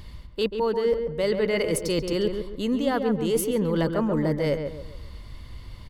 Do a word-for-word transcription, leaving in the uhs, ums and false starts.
இப்போது பெல்வெடெர் எஸ்டேட்டில் இந்தியாவின் தேசிய நூலகம் உள்ளது.